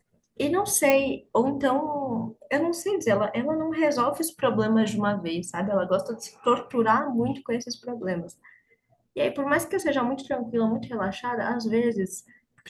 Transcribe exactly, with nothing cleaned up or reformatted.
E não sei, ou então, eu não sei dizer, ela, ela não resolve os problemas de uma vez, sabe? Ela gosta de se torturar muito com esses problemas. E aí, por mais que eu seja muito tranquila, muito relaxada, às vezes,